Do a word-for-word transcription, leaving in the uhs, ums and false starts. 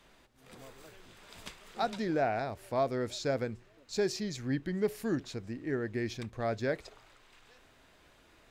Abdillah, a father of seven, says he's reaping the fruits of the irrigation project.